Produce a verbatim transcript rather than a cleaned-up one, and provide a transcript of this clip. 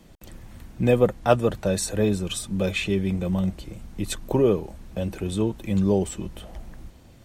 Never advertise razors by shaving a monkey. It's cruel and result in lawsuit.